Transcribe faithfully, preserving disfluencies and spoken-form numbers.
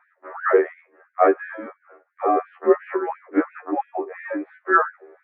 variety. I do uh, scriptural, biblical, and spiritual.